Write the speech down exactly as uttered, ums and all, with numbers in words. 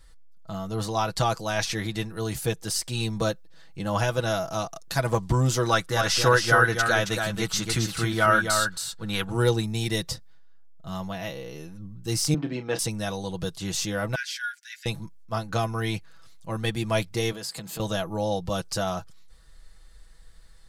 Uh, there was a lot of talk last year he didn't really fit the scheme, but you know, having a, a kind of a bruiser like that, like a short, short yardage, yardage guy that can get you two, three yards, yards when you really need it. Um, I, they seem to be missing that a little bit this year. I'm not sure if they think Montgomery or maybe Mike Davis can fill that role, but uh,